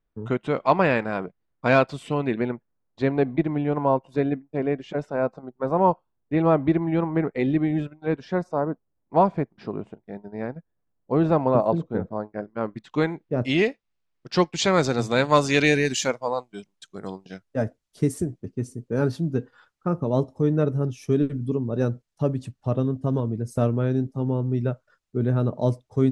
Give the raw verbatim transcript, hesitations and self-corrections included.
Hı. Kötü ama yani abi. Hayatın sonu değil. Benim cebimde bir milyonum altı yüz elli bin T L'ye düşerse hayatım bitmez ama diyelim abi bir milyonum benim elli bin yüz bin liraya düşerse abi mahvetmiş oluyorsun kendini yani. O yüzden bana altcoin Kesinlikle. falan gelmiyor. Yani Bitcoin Ya iyi. Çok düşemez en azından. En fazla yarı yarıya düşer falan diyorum Bitcoin olunca. Ya kesinlikle kesinlikle. Yani şimdi kanka altcoin'lerde hani şöyle bir durum var. Yani tabii ki paranın tamamıyla, sermayenin tamamıyla böyle hani altcoin